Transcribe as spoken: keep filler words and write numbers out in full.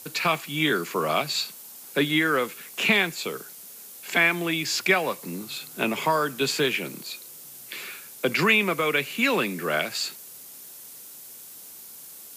A tough year for us, a year of cancer, family skeletons, and hard decisions. A dream about a healing dress